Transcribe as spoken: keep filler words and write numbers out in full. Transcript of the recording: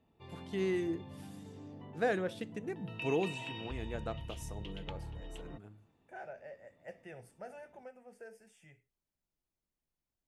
Porque, velho, eu achei tenebroso de ruim ali a adaptação do negócio, velho. Sério mesmo. Cara, é, é, é tenso. Mas eu recomendo você assistir.